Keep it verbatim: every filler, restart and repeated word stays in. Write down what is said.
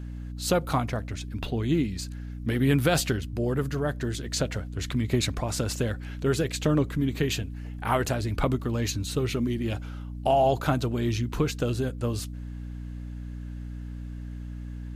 subcontractors, employees, maybe investors, board of directors, et cetera. There's communication process there. There's external communication, advertising, public relations, social media, all kinds of ways you push those those